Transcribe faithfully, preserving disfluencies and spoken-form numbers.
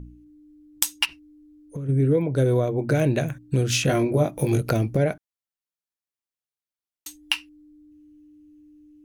Orubiri rw'omugabe wa Buganda nirushangwa omuri Kampala.